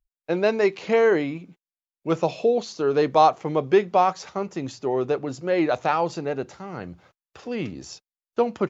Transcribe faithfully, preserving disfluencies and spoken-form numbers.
and then they carry with a holster they bought from a big box hunting store that was made a thousand at a time. Please, don't put